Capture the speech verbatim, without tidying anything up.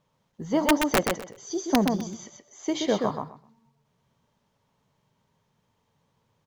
zéro sept six cent dix Sécheras.